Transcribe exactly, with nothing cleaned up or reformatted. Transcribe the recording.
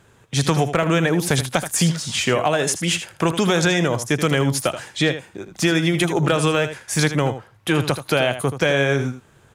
že to opravdu je neúcta, že to tak cítíš, jo, ale spíš pro tu veřejnost je to neúcta, že ti lidi u těch obrazovek si řeknou, tak to je jako, to je